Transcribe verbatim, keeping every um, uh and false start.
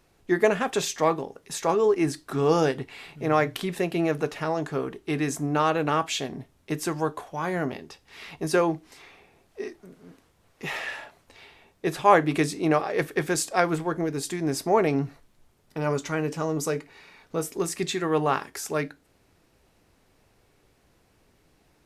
You're going to have to struggle. Struggle is good. You know, I keep thinking of the talent code. It is not an option. It's a requirement. And so it, it's hard because, you know, if, if a, I was working with a student this morning and I was trying to tell him, it's like, let's, let's get you to relax. Like,